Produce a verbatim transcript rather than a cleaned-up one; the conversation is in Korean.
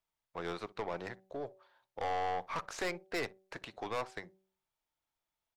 뭐 연습도 많이 했고, 어, 학생 때, 특히 고등학생